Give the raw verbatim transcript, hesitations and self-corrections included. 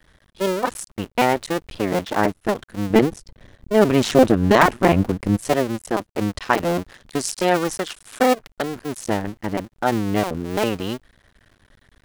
He must be heir to a peerage. I felt convinced nobody short of that rank would consider himself entitled to stare with such frank unconcern at an unknown lady.